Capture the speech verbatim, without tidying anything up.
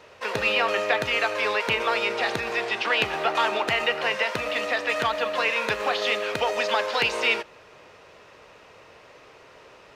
I'm infected, I feel it in my intestines, it's a dream, but I won't end a clandestine contestant contemplating the question, what was my place in?